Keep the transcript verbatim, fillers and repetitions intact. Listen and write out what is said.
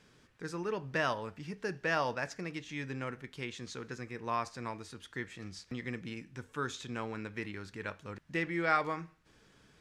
there's a little bell. If you hit the bell, that's going to get you the notification so it doesn't get lost in all the subscriptions. And you're going to be the first to know when the videos get uploaded. Debut album,